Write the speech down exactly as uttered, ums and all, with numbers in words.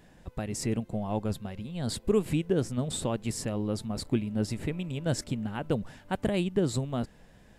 Apareceram com algas marinhas providas não só de células masculinas e femininas que nadam, atraídas umas